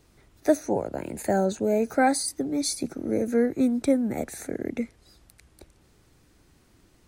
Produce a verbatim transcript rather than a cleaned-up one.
The four-lane Fellsway crosses the Mystic River into Medford.